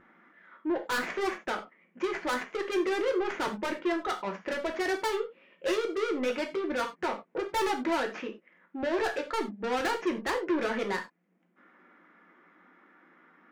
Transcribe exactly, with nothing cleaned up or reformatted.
ମୁଁ ଆଶ୍ୱସ୍ତ ଯେ ସ୍ୱାସ୍ଥ୍ୟ କେନ୍ଦ୍ରରେ ମୋ ସମ୍ପର୍କୀୟଙ୍କ ଅସ୍ତ୍ରୋପଚାର ପାଇଁ ଏ ବି ନେଗେଟିଭ ରକ୍ତ ଉପଲବ୍ଧ ଅଛି। ମୋର ଏକ ବଡ଼ ଚିନ୍ତା ଦୂର ହେଲା।